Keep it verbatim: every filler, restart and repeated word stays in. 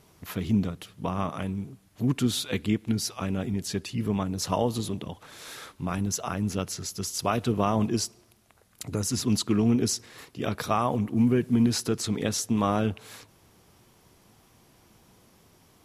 verhindert. War ein gutes Ergebnis einer Initiative meines Hauses und auch meines Einsatzes. Das Zweite war und ist, dass es uns gelungen ist, die Agrar- und Umweltminister zum ersten Mal